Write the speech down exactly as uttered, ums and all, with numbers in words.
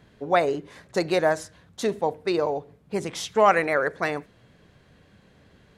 way to get us to fulfill his extraordinary plan.